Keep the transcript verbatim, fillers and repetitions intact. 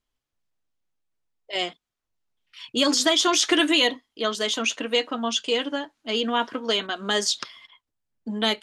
É. E eles deixam escrever, eles deixam escrever com a mão esquerda, aí não há problema, mas na,